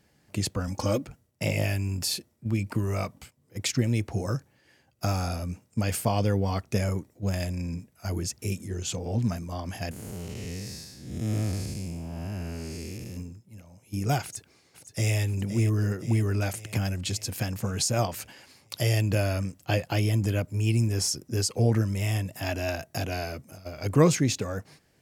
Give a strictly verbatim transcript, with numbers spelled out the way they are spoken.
Gay Sperm Club, and we grew up extremely poor. Um, my father walked out when I was eight years old. My mom had, and, you know, he left, and we were we were left kind of just to fend for ourselves. And um, I, I ended up meeting this this older man at a at a, a grocery store.